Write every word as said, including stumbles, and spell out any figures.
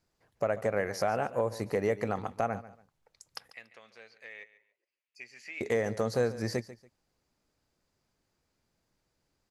para que regresara o si quería que la mataran. Entonces, eh, sí, sí, sí. Eh, entonces dice